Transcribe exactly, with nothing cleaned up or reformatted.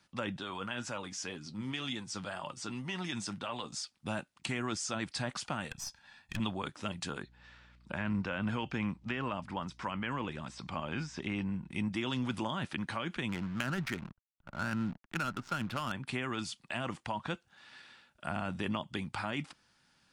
they do. And as Ali says, millions of hours and millions of dollars that carers save taxpayers in the work they do. And, and helping their loved ones primarily, I suppose, in, in dealing with life, in coping, in managing. And, you know, at the same time, carers out of pocket, uh, they're not being paid.